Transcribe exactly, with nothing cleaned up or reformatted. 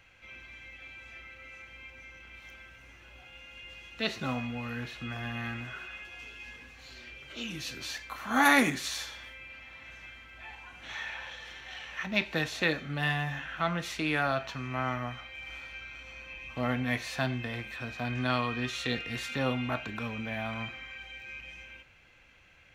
It's no worse, man. Jesus Christ. I think that's it, man. I'm gonna see y'all tomorrow or next Sunday, cause I know this shit is still about to go down.